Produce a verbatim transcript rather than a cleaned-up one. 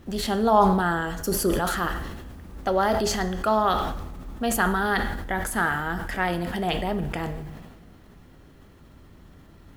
ดิฉันลองมาสุดๆแล้วค่ะแต่ว่าดิฉันก็ไม่สามารถรักษาใครในแผนกได้เหมือนกัน